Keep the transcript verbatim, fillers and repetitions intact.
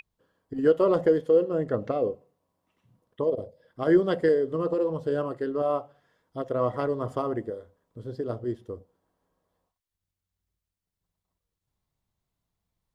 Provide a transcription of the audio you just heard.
Y yo todas las que he visto de él me han encantado, todas. Hay una que, no me acuerdo cómo se llama, que él va a trabajar a una fábrica, no sé si la has visto.